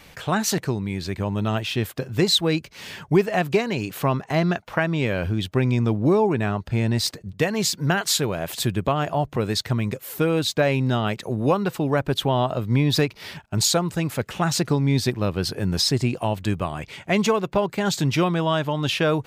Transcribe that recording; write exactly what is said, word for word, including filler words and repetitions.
Classical music on the night shift this week with Evgeny from M Premier, who's bringing the world-renowned pianist Denis Matsuev to Dubai Opera this coming Thursday night. Wonderful repertoire of music and something for classical music lovers in the city of Dubai. Enjoy the podcast and join me live on the show